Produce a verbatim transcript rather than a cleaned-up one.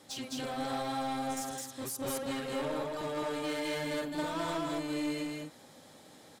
час, Господнє око є над нами.